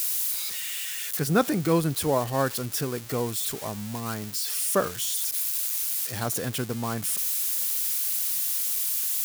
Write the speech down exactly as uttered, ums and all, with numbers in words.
Because nothing goes into our hearts until it goes to our minds first. It has to enter the mind first.